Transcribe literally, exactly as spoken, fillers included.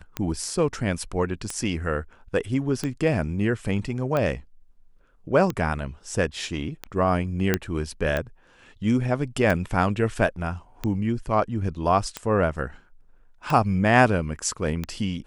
who was so transported to see her that he was again near fainting away. "Well, Ganem," said she, drawing near to his bed, "you have again found your Fetnah, whom you thought you had lost forever." "Ah, madam," exclaimed he,